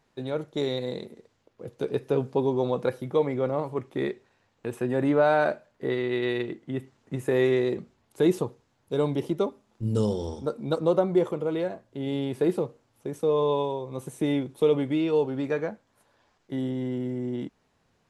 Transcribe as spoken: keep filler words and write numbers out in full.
señor que esto, esto es un poco como tragicómico, ¿no? Porque el señor iba eh, y, y se, se hizo. Era un viejito, No. no, no, no tan viejo en realidad, y se hizo. Se hizo, no sé si solo pipí o pipí caca. Y,